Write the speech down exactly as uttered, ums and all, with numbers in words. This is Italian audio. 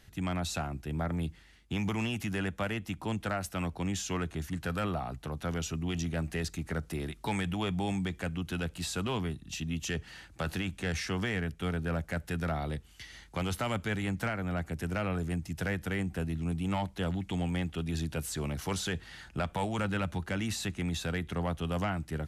Settimana Santa, i marmi imbruniti delle pareti contrastano con il sole che filtra dall'altro attraverso due giganteschi crateri, come due bombe cadute da chissà dove, ci dice Patrick Chauvet, rettore della cattedrale. Quando stava per rientrare nella cattedrale alle ventitré e trenta di lunedì notte ha avuto un momento di esitazione, forse la paura dell'Apocalisse che mi sarei trovato davanti,